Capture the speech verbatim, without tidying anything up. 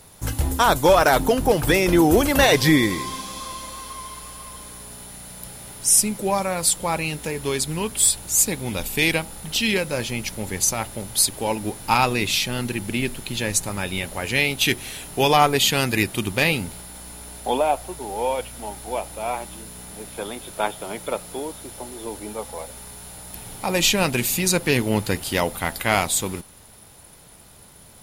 Agora com convênio Unimed. cinco horas e quarenta e dois minutos, segunda-feira, dia da gente conversar com o psicólogo Alexandre Brito, que já está na linha com a gente. Olá, Alexandre, tudo bem? Olá, tudo ótimo, boa tarde, excelente tarde também para todos que estão nos ouvindo agora. Alexandre, fiz a pergunta aqui ao Cacá sobre